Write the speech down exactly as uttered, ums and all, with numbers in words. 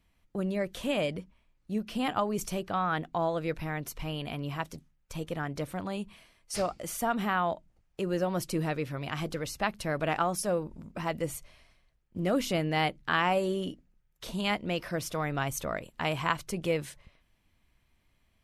when you're a kid, you can't always take on all of your parents' pain, and you have to take it on differently. So somehow it was almost too heavy for me. I had to respect her, but I also had this notion that I can't make her story my story. I have to give